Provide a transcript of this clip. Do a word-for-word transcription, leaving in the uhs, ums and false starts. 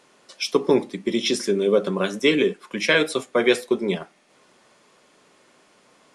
что пункты, перечисленные в этом разделе, включаются в повестку дня.